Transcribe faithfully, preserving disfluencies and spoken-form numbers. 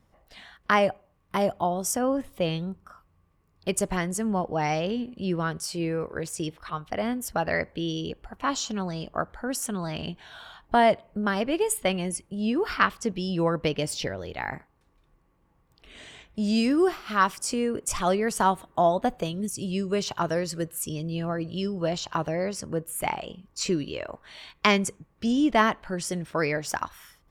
I I also think it depends in what way you want to receive confidence, whether it be professionally or personally. But my biggest thing is you have to be your biggest cheerleader. You have to tell yourself all the things you wish others would see in you or you wish others would say to you, and be that person for yourself.